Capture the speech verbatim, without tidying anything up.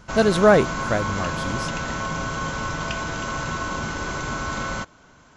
That is right, cried the Marquise.